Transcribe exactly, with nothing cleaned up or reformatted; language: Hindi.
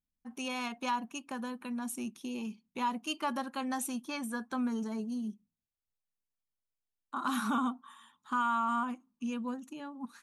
आती है, प्यार की कदर करना सीखिए। प्यार की कदर करना सीखिए, इज्जत तो मिल जाएगी। हाँ। हाँ, ये बोलती है वो।